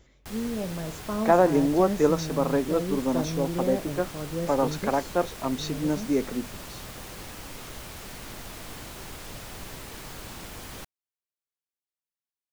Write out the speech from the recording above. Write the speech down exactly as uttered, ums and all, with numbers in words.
Cada llengua té les seves regles d'ordenació alfabètica per als caràcters amb signes diacrítics.